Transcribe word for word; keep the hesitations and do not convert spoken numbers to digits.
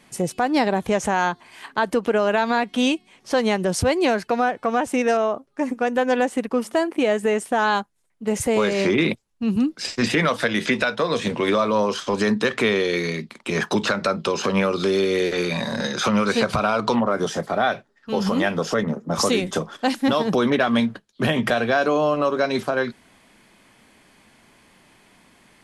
España, gracias a, a tu programa aquí, Soñando Sueños. ¿Cómo, ha- cómo ha sido? Cuéntanos las circunstancias de esa, de Pues ese. sí, Ujú. sí, sí, nos felicita a todos, incluido a los oyentes que, que escuchan tanto Sueños de Sueños de Sí. Sefarad como Radio Sefarad, o Ujú. Soñando Sueños, mejor Sí. dicho. No, pues mira, me, en- me encargaron organizar el